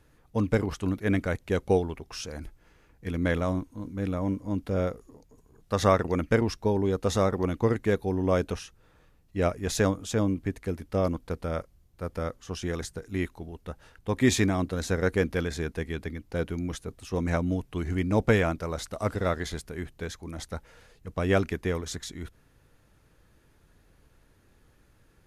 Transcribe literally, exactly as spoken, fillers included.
on perustunut ennen kaikkea koulutukseen. Eli meillä on, meillä on, on tämä tasa-arvoinen peruskoulu ja tasa-arvoinen korkeakoululaitos, ja, ja se, on, se on pitkälti taannut tätä, tätä sosiaalista liikkuvuutta. Toki siinä on tällaisia rakenteellisia tekijöitäkin. Täytyy muistaa, että Suomihan muuttui hyvin nopeaan tällaista agraarisesta yhteiskunnasta jopa jälkiteolliseksi yhteiskunnaksi.